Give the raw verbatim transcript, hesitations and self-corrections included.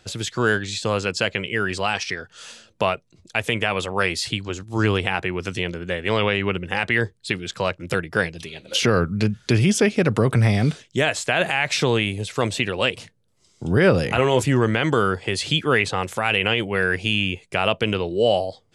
of his career because he still has that second Erie's last year. But I think that was a race he was really happy with at the end of the day. The only way he would have been happier is if he was collecting thirty grand at the end of it. Sure. Did did he say he had a broken hand? Yes, that actually is from Cedar Lake. Really? I don't know if you remember his heat race on Friday night where he got up into the wall